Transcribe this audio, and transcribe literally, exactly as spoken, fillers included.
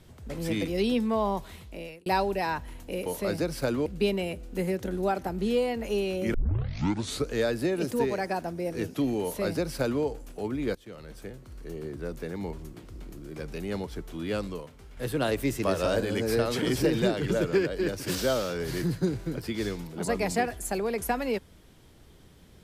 Venís sí. de periodismo, eh, Laura eh, oh, se, ayer salvó. viene desde otro lugar también. Eh, y, eh, ayer estuvo este, por acá también. Estuvo. Sí. Ayer salvó obligaciones. ¿eh? Eh, ya tenemos, la teníamos estudiando. Es una difícil para esa, dar el examen. Esa es la, claro, la, la sellada de derecho. Así que le, le o sea que ayer salvó el examen y